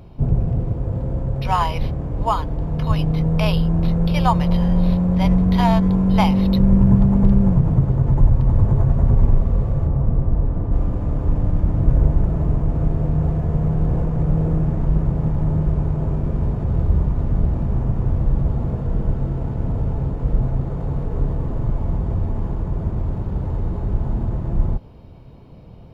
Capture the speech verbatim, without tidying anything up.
Drive one point eight kilometers, then turn left.